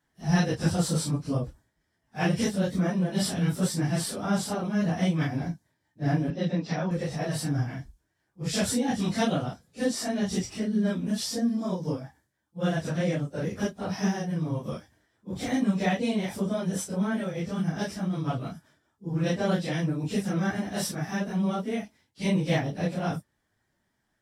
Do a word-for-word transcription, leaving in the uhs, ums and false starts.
هذا التخصص مطلوب. على كثرة ما أنه نسأل أنفسنا هالسؤال صار ما له أي معنى، لأنه الأذن تعودت على سماعه، والشخصيات مكررة كل سنة تتكلم نفس الموضوع ولا تغير طريقة طرحها للموضوع، وكأنهم قاعدين يحفظون الأسطوانة ويعيدونها أكثر من مرة، ولدرجة أنه من كثر ما أنا أسمع هذا المواضيع كأني قاعد أقرأ